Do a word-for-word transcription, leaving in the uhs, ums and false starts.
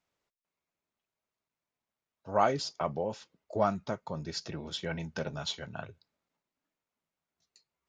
Rise Above cuanta con distribución internacional.